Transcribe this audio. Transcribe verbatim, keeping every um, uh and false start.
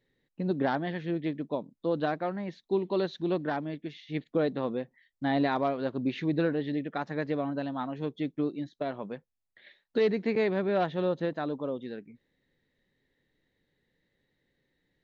কিন্তু গ্রামে আসার সুযোগটা একটু কম, তো যার কারণে স্কুল কলেজ গুলো গ্রামে একটু শিফট করাইতে হবে। নাইলে আবার দেখো বিশ্ববিদ্যালয়টা যদি একটু কাছাকাছি বানানো, তাহলে মানুষ হচ্ছে একটু ইন্সপায়ার হবে। তো এদিক থেকে এইভাবে আসলে হচ্ছে চালু করা উচিত আর কি।